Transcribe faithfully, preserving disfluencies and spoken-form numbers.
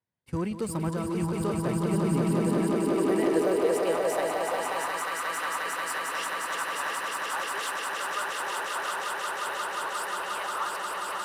theory तो समझ आती हुई तो